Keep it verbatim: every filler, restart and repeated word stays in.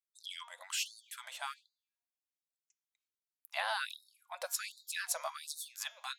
die Übergangsstudien für mich haben? Ja, unterzeichnet seltsamerweise von Simbad